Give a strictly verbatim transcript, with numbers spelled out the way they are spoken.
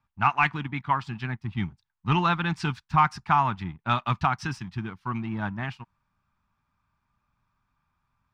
not likely to be carcinogenic to humans. Little evidence of toxicology, uh, of toxicity to the, from the uh, National